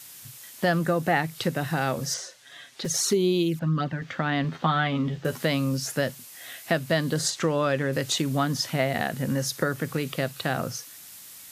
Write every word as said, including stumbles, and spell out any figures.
them go back to the house to see the mother try and find the things that have been destroyed or that she once had in this perfectly kept house.